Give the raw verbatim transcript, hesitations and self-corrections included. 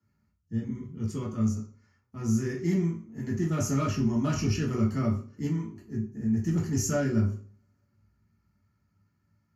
רצועת עזה. אז אם נתיב העשרה שהוא ממש יושב על הקו, אם נתיב הכניסה אליו